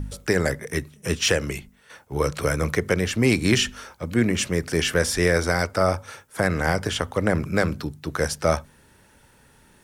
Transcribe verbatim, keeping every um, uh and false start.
tényleg egy, egy semmi volt tulajdonképpen, és mégis a bűnismétlés veszélye ezáltal fennállt, és akkor nem, nem tudtuk ezt a